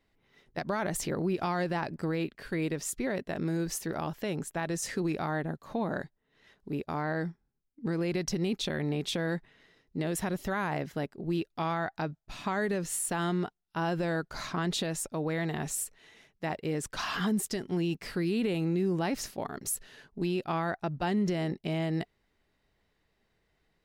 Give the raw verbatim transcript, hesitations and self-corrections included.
that brought us here. We are that great creative spirit that moves through all things. That is who we are at our core. We are related to nature. Nature knows how to thrive. Like, we are a part of some other conscious awareness that is constantly creating new life forms. We are abundant in